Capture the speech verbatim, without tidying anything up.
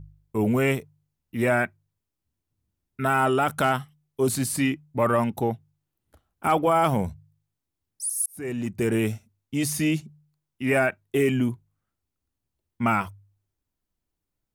onwe ya n'alaka osisi kpọrọ nkụ. Agwọ ahụ selitere isi ya elu ma